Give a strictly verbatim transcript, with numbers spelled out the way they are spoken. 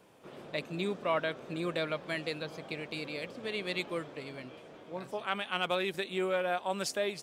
like new product, new development in the security area. It's a very, very good event. Wonderful. I mean, and I believe that you were uh, on the stage